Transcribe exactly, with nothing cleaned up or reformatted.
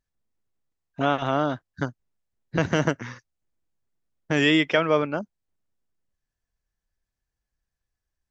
हाँ हाँ। यही है, क्या बाबन ना।